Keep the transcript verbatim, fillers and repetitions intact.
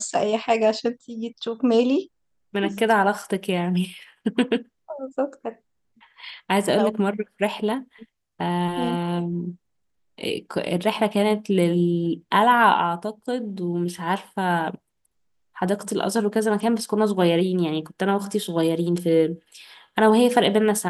بس اي حاجة عشان تيجي تشوف مالي. منكدة على اختك يعني. بالظبط كده. عايزة اقول لو لك مرة في رحلة، مم. آم، ك- الرحلة كانت للقلعة اعتقد، ومش عارفة حديقة الازهر وكذا مكان، بس كنا صغيرين يعني، كنت انا واختي صغيرين، في انا وهي فرق بيننا سنة.